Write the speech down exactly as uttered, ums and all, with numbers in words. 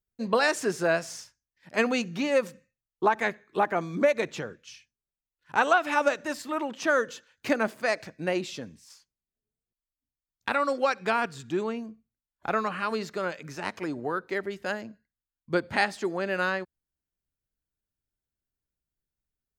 blesses us and we give like a, like a mega church. I love how that this little church can affect nations. I don't know what God's doing. I don't know how he's going to exactly work everything. But Pastor Wynn and I,